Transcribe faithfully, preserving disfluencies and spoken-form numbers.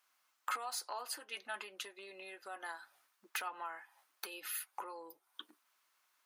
Cross also did not interview Nirvana drummer Dave Grohl.